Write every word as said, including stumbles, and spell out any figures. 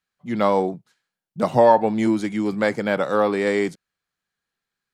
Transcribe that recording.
you know, the horrible music you was making at an early age.